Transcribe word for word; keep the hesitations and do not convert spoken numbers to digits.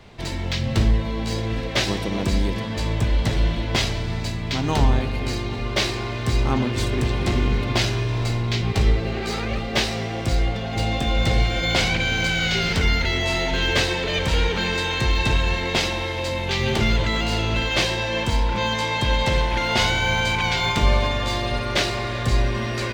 Vuoi tornare indietro? Ma no, è che amo gli sfreggi.